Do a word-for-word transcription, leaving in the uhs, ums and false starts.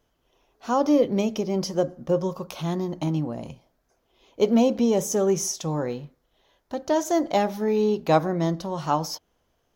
How did it make it into the biblical canon anyway? It may be a silly story, but doesn't every governmental household